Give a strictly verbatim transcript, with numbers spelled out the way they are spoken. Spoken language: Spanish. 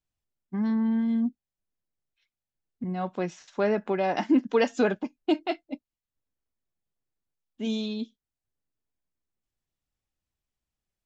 Mm, no, pues fue de pura, pura suerte. Sí.